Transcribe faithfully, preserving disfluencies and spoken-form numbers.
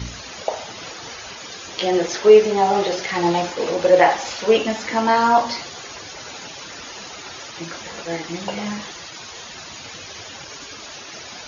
Again, the squeezing of them just kind of makes a little bit of that sweetness come out. Sprinkle that right in there.